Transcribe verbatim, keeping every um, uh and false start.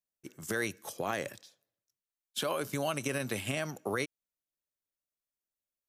very quiet. So if you want to get into ham radio,